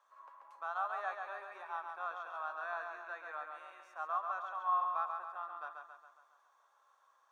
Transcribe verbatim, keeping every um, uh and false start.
به نام یکتای بی همتا. شنونده‌های عزیز و گرامی، سلام بر شما، وقتتان بخیر.